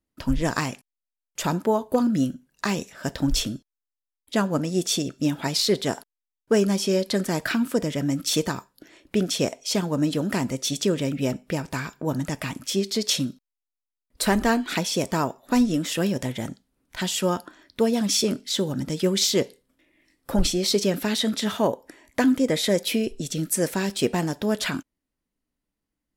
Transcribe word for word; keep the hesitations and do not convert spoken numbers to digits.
同热爱，传播光明、爱和同情。让我们一起缅怀逝者，为那些正在康复的人们祈祷，并且向我们勇敢的急救人员表达我们的感激之情。传单还写道，欢迎所有的人。他说，多样性是我们的优势。恐袭事件发生之后，当地的社区已经自发举办了多场